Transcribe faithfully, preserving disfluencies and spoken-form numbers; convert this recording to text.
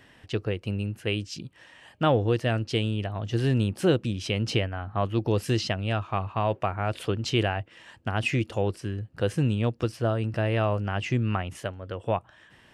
就可以听听这一集。那我会这样建议啦，就是你这笔闲钱啊，如果是想要好好把它存起来拿去投资，可是你又不知道应该要拿去买什么的话，